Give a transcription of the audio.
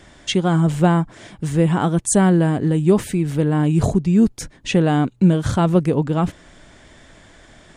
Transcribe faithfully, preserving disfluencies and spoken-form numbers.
שיר האהבה והערצה ל, ליופי ולייחודיות של המרחב הגיאוגרפי.